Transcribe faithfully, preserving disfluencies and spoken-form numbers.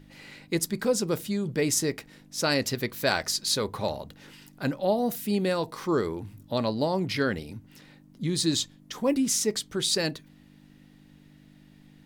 It's because of a few basic scientific facts, so-called. An all-female crew on a long journey uses twenty-six percent